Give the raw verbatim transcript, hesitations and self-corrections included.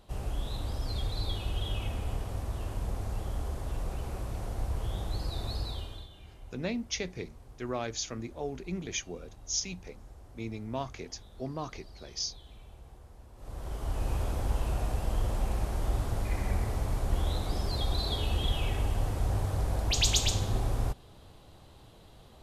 The name Chipping derives from the Old English word seeping, meaning market or marketplace.